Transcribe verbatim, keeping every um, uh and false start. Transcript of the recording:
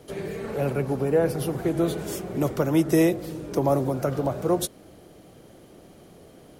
El recuperar esos objetos nos permite tomar un contacto más próximo.